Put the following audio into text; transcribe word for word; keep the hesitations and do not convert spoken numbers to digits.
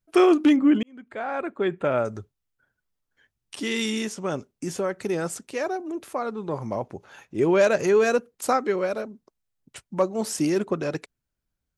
Tô engolindo, cara, coitado. Que isso, mano? Isso é uma criança que era muito fora do normal, pô. Eu era, eu era, sabe, eu era tipo, bagunceiro quando eu era